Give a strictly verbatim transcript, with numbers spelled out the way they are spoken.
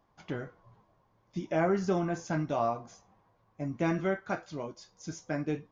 After, the Arizona Sundogs and Denver Cutthroats suspended